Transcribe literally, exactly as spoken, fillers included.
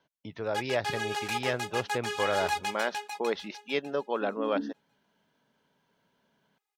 y todavía se emitirían dos temporadas más coexistiendo con la nueva serie.